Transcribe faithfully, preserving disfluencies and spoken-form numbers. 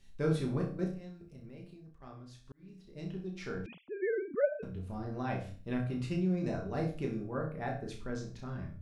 Those who went with him in making the promise breathed into the church of divine life and are continuing that life-giving work at this present time.